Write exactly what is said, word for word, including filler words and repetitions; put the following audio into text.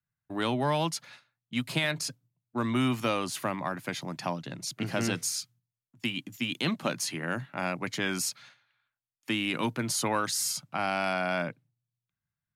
real world, you can't remove those from artificial intelligence because mm-hmm. it's the the inputs here, uh, which is the open source uh,